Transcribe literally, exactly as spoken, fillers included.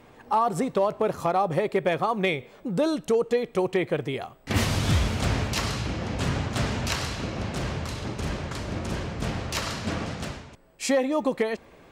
आर्जी तौर पर खराब है के पैगाम ने दिल टोटे टोटे कर दिया। शहरियों को कैश